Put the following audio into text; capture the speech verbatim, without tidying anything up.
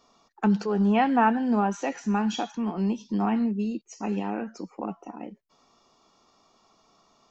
Am Turnier nahmen nur sechs Mannschaften und nicht neun wie zwei Jahre zuvor teil.